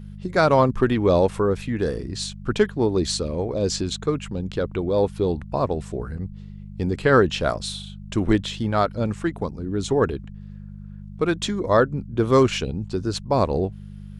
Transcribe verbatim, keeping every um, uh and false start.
He got on pretty well for a few days, particularly so as his coachman kept a well-filled bottle for him in the carriage house, to which he not unfrequently resorted. But a too ardent devotion to this bottle